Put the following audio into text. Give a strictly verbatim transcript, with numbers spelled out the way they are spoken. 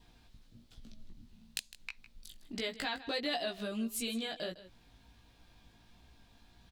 Ɖeka kpe ɖe eve ŋutie nye et.